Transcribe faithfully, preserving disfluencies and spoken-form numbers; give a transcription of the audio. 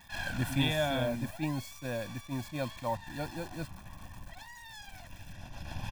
Det finns, det, det finns, det finns helt klart. Jag, jag, jag,